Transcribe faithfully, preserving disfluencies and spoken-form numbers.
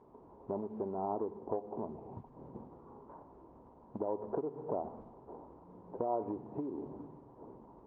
da mu se narod pokloni, da od krsta traži silu,